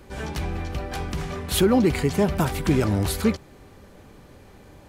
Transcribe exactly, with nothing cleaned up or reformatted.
Selon des critères particulièrement stricts,